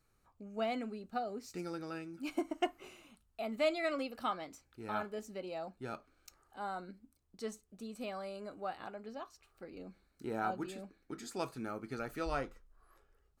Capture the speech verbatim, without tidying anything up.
when we post. Ding-a-ling-a-ling. And then you're going to leave a comment yeah. on this video. Yep. Um, just detailing what Adam just asked for you. Yeah, would you would just love to know, because I feel like